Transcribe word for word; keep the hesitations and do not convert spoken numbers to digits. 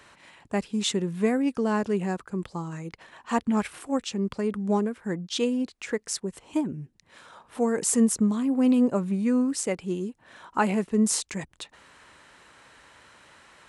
that he should very gladly have complied, had not Fortune played one of her jade tricks with him. For since my winning of you, said he, I have been stripped